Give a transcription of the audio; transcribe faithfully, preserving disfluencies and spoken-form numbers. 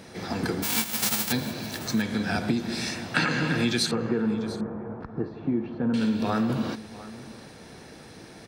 hunk of something to make them happy. And he just started giving me just this huge cinnamon bun.